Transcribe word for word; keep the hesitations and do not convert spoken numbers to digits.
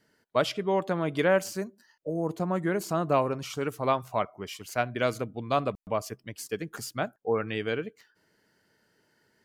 Başka bir ortama girersin. O ortama göre sana davranışları falan farklılaşır. Sen biraz da bundan da bahsetmek istedin kısmen o örneği vererek.